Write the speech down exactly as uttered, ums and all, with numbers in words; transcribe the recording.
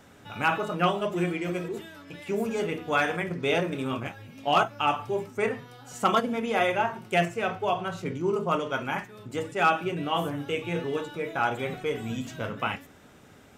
मैं आपको समझाऊंगा पूरे वीडियो के थ्रू कि क्यों ये रिक्वायरमेंट बेयर मिनिमम है, और आपको फिर समझ में भी आएगा कि कैसे आपको अपना शेड्यूल फॉलो करना है जिससे आप ये नौ घंटे के रोज के टारगेट पे रीच कर पाए।